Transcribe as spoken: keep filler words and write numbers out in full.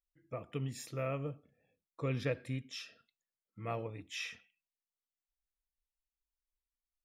par Tomislav Koljatić Maroević.